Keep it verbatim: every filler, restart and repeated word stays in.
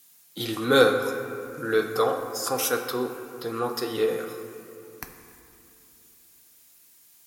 Il meurt le dans son château de Manteyer.